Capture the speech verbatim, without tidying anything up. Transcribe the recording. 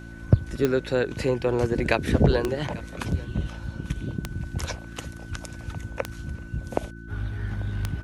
तो चलो उत्थे तुहानू जरा गपशप लैंदे हैं।